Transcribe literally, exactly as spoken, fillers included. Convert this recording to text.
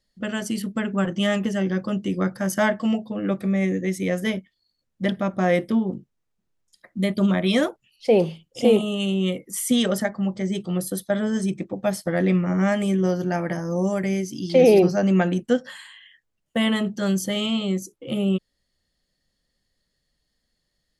perro así súper guardián que salga contigo a cazar, como con lo que me decías de, del papá de tu, de tu marido. Sí, sí. Eh, sí, o sea, como que sí, como estos perros así tipo pastor alemán y los labradores y estos Sí, animalitos, pero entonces, eh,